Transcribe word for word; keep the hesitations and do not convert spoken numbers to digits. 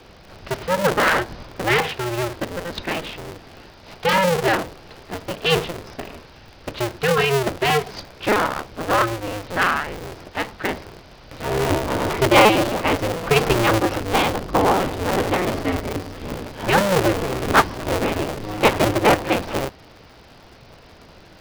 Capilaba National Youth Administration stands out as the agency which is doing the best job along these lines at present. Today, as increasing numbers of men go on to military service, young women must be ready to step into their places.